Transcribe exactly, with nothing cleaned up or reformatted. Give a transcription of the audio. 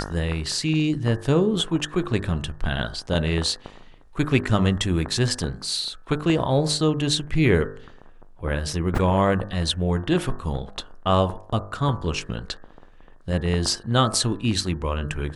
they see that those which quickly come to pass, that is, quickly come into existence, quickly also disappear, whereas they regard as more difficult of accomplishment, that is, not so easily brought into existence.